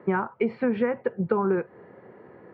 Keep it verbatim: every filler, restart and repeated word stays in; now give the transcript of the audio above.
et se jette dans le